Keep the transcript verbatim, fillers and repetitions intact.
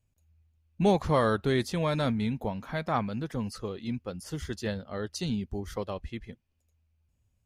默克尔对境外难民广开大门的政策因本次事件而进一步受到批评。